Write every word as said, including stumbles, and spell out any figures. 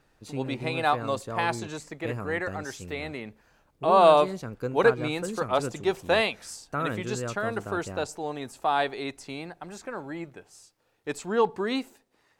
We'll be hanging out in those passages to get a greater understanding of what it means for us to give thanks. And if you just turn to First Thessalonians five eighteen, I'm just going to read this. It's real brief.